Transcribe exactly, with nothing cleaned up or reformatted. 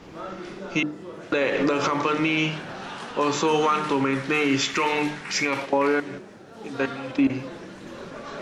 He said that the company also wants to maintain its strong Singaporean identity.